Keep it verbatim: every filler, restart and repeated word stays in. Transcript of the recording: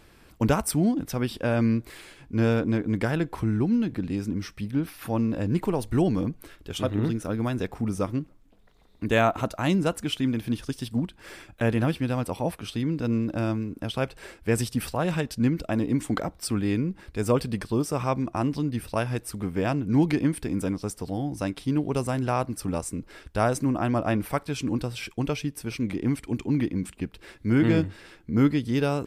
Und dazu, jetzt habe ich ähm, eine, eine, eine geile Kolumne gelesen im Spiegel von äh, Nikolaus Blome. Der schreibt mhm. übrigens allgemein sehr coole Sachen. Der hat einen Satz geschrieben, den finde ich richtig gut. Äh, den habe ich mir damals auch aufgeschrieben, denn ähm, er schreibt, wer sich die Freiheit nimmt, eine Impfung abzulehnen, der sollte die Größe haben, anderen die Freiheit zu gewähren, nur Geimpfte in sein Restaurant, sein Kino oder seinen Laden zu lassen. Da es nun einmal einen faktischen Unterschied zwischen geimpft und ungeimpft gibt. Möge, mhm. möge jeder